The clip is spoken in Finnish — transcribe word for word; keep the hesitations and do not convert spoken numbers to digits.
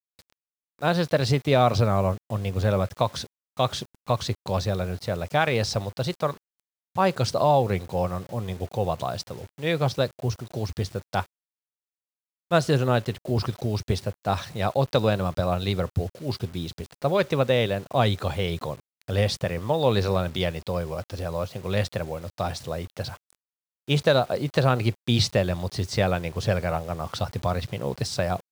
Manchester City ja Arsenal on, on niinku selvät kaksi, kaksi kaksikkoa siellä nyt siellä kärjessä, mutta sitten on paikasta aurinkoon on, on niinku kova taistelu. Newcastle kuusikymmentäkuusi pistettä, Manchester United kuusikymmentäkuusi pistettä ja ottelu enemmän pelaajan Liverpool kuusikymmentäviisi pistettä. Voittivat eilen aika heikon Leicesterin. Mulla oli sellainen pieni toivo, että siellä olisi niinku Leicester voinut taistella itsensä. Itsensä ainakin pisteelle, mutta sitten siellä niinku selkäranka naksahti parissa minuutissa ja